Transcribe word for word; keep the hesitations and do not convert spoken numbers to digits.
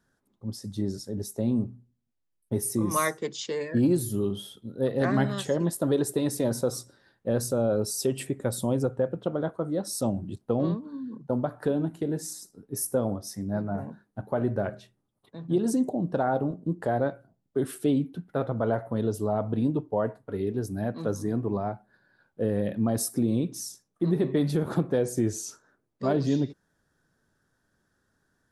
como se diz, eles têm esses market share. I S Os, é, é ah, market share, sim. Mas também eles têm assim, essas, essas certificações até para trabalhar com aviação, de tão, hum. tão bacana que eles estão assim, né, na, uhum. na qualidade. Uhum. E eles encontraram um cara perfeito para trabalhar com eles lá, abrindo porta para eles, né, uhum. trazendo lá é, mais clientes, e de repente acontece isso. Imagina que